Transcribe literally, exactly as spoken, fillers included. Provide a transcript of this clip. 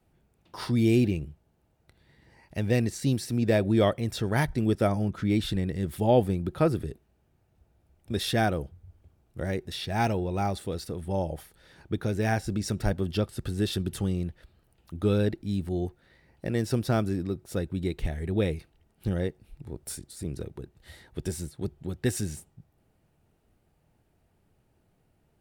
creating. And then it seems to me that we are interacting with our own creation and evolving because of it. The shadow, right? The shadow allows for us to evolve because there has to be some type of juxtaposition between good, evil, and then sometimes it looks like we get carried away, right? Well, it seems like what, what this is, what, what this is